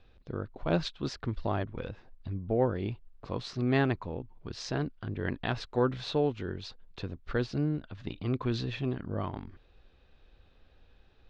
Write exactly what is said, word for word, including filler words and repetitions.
The request was complied with, and Borri, closely manacled, was sent under an escort of soldiers to the prison of the Inquisition at Rome.